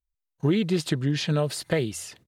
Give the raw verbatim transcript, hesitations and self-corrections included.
Redistribution of space.